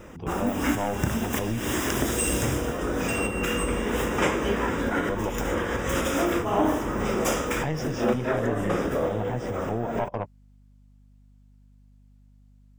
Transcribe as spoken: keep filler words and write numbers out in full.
دول يطلعوا بسهولة قوي. حاسس في حاجة، انا حاسس ان هو اقرب